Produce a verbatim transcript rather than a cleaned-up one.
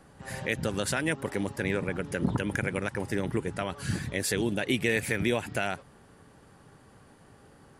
estos dos años, porque hemos tenido tenemos que recordar que hemos tenido un club que estaba en segunda y que descendió hasta